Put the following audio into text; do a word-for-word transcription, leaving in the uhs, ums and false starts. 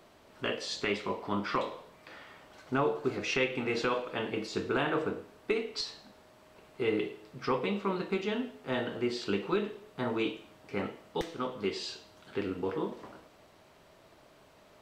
That stays for control. Now we have shaken this up, and it's a blend of a bit uh, dropping from the pigeon and this liquid, and we can open up this little bottle